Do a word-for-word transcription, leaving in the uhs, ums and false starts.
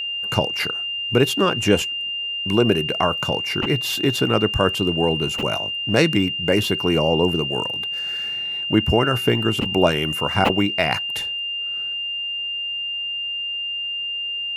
culture. But it's not just limited to our culture. It's it's in other parts of the world as well, maybe basically all over the world. We point our fingers of blame for how we act.